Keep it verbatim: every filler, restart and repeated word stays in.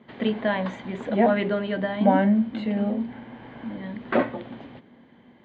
three times with yep. povidone iodine. One, two. Yeah.